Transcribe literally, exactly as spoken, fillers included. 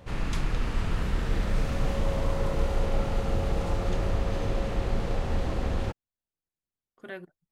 그래,